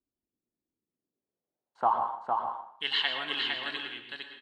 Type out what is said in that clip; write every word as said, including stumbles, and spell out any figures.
صح صح. ايه الحيوان اللي الحيوان اللي بيمتلك